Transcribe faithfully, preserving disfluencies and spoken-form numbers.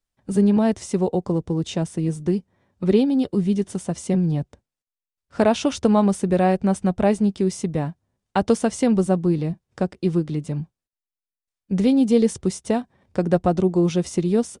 Занимает всего около получаса езды, времени увидеться совсем нет. Хорошо, что мама собирает нас на праздники у себя, а то совсем бы забыли, как и выглядим. Две недели спустя, когда подруга уже всерьез